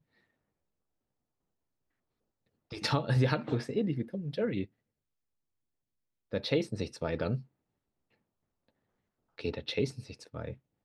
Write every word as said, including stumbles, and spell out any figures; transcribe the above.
Die, To- die Handbuch ist ähnlich wie Tom und Jerry. Da chasen sich zwei dann. Okay, da chasen sich zwei.